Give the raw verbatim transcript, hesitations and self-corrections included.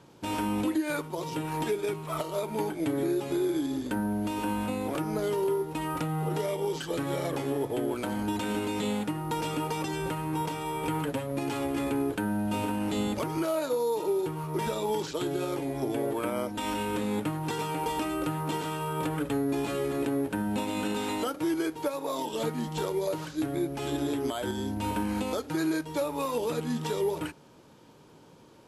Mouye parce que les parents mouye. On a eu soñar una. On a eu soñar una. La télé tava radicawa si metili mai. La télé tava radicawa.